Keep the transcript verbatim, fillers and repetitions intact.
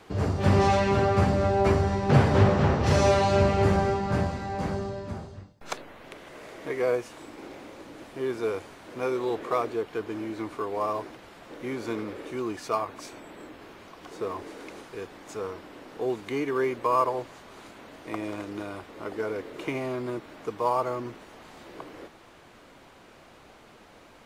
Hey guys, here's a, another little project I've been using for a while, using Julie socks. So it's an old Gatorade bottle, and uh, I've got a can at the bottom,